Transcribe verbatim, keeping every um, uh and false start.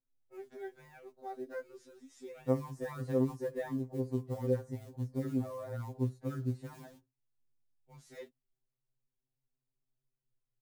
Qualidade do serviço. Então, você acha um C D no consultório, assim, o consultório não, é o consultório que chama. Você.